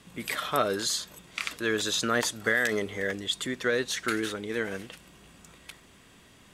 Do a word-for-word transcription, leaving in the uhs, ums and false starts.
because there's this nice bearing in here and these two threaded screws on either end.